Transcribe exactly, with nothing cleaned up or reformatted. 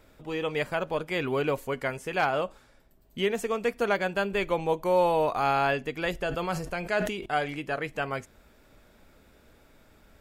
pudieron viajar porque el vuelo fue cancelado. Y en ese contexto la cantante convocó al tecladista Tomás Stancati, al guitarrista Max